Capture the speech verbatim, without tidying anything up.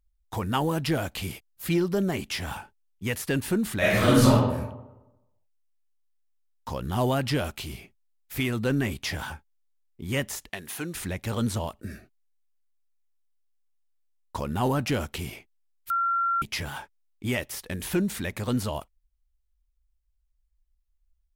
Konaua Jerky. Feel the nature. Jetzt in fünf leckeren Sorten. Konaua Jerky. Feel the nature. Jetzt in fünf leckeren Sorten. Konaua Jerky. Nature. Jetzt in fünf leckeren Sorten.